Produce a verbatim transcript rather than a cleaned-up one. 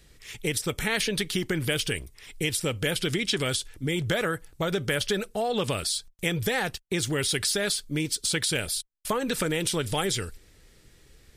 It's the passion to keep investing. It's the best of each of us made better by the best in all of us. And that is where success meets success. Find a financial advisor